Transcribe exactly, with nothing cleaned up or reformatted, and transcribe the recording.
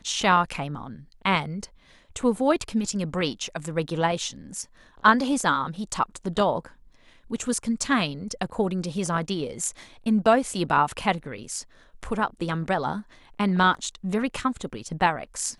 Shah came on and, to avoid committing a breach of the regulations, under his arm he tucked the dog, which was contained, according to his ideas, in both the above categories, put up the umbrella and marched very comfortably to barracks.